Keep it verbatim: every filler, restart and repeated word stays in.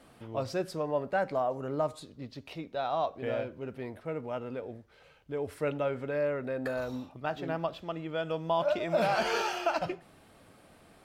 Mm. I said to my mum and dad, like, I would have loved you to keep that up. You yeah. know, it would have been incredible. I had a little little friend over there, and then um, imagine we, how much money you've earned on marketing with that.